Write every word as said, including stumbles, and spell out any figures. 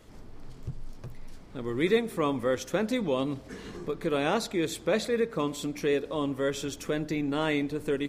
Now we're reading from verse twenty-one, but could I ask you especially to concentrate on verses twenty-nine to thirty-four?